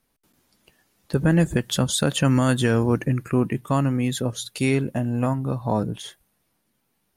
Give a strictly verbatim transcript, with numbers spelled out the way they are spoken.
The benefits of such a merger would include economies of scale and longer hauls.